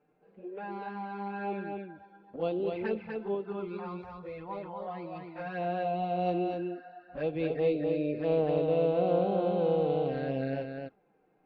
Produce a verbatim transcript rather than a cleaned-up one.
نعم والحب ذو العصف والريحان فبأي آلاء